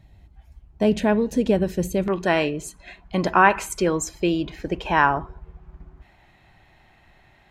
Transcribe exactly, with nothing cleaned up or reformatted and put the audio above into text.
They travel together for several days, and Ike steals feed for the cow.